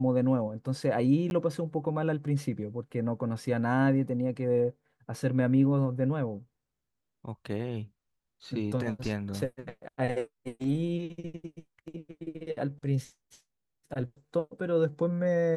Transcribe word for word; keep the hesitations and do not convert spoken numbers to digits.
como de nuevo. Entonces ahí lo pasé un poco mal al principio, porque no conocía a nadie, tenía que hacerme amigos de nuevo. Ok, sí, te Entonces, entiendo. ahí al principio, pero después me,